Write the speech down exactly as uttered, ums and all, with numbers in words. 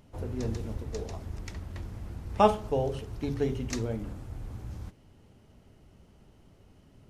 at the ending of the war. Plus, of course, depleted uranium.